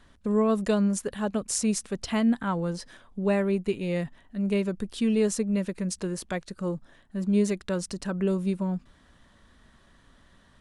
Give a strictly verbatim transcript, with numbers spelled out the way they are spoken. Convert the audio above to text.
The roar of guns that had not ceased for ten hours wearied the ear and gave a peculiar significance to the spectacle, as music does to tableaux vivants.